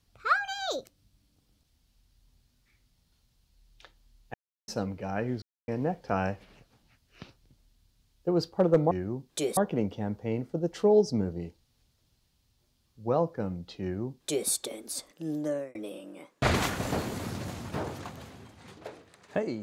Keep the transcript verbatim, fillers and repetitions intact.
Pony! Some guy who's wearing a necktie. It was part of the mar marketing campaign for the Trolls movie. Welcome to Distance Learning. Hey!